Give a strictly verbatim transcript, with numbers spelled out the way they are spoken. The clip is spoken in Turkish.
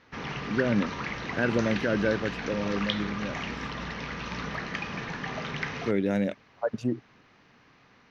Yani her zamanki acayip açıklamalarından birini yapmış. Böyle hani acı